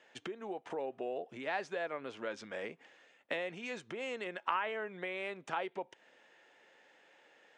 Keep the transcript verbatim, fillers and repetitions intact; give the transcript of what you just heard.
He's been to a Pro Bowl. He has that on his resume. And he has been an Iron Man type of